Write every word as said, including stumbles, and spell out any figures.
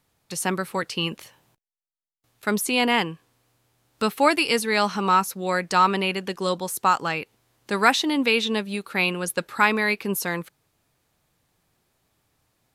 December fourteenth. From C N N. Before the Israel-Hamas war dominated the global spotlight, the Russian invasion of Ukraine was the primary concern.